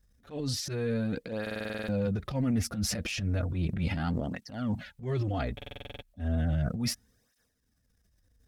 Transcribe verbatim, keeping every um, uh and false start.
because uh, uh, the common misconception that we, we have on it. Oh, worldwide, uh, we